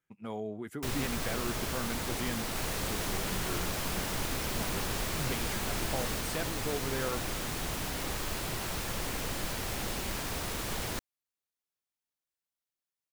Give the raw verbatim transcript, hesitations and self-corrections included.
don't know if it would be any better if the tournament was in sevens over there.